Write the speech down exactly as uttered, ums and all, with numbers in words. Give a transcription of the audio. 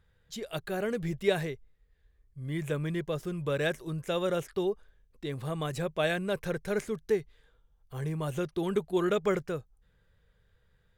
ची अकारण भीती आहे. मी जमिनीपासून बऱ्याच उंचावर असतो तेव्हा माझ्या पायांना थरथर सुटते आणि माझं तोंड कोरडं पडतं.